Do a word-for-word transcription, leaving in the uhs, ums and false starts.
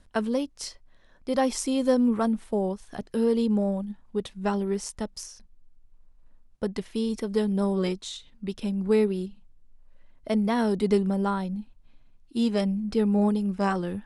Of late did I see them run forth at early morn with valorous steps, but the feet of their knowledge became weary, and now do they malign even their morning valor.